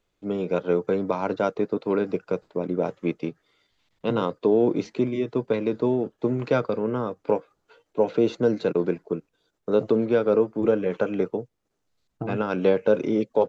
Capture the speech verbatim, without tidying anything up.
में ही कर रहे हो, कहीं बाहर जाते तो थोड़े दिक्कत वाली बात भी थी, है ना। तो इसके लिए तो पहले तो तुम क्या करो ना, प्रो, प्रोफेशनल चलो बिल्कुल। मतलब तुम क्या करो, पूरा लेटर लिखो, है हाँ ना। लेटर एक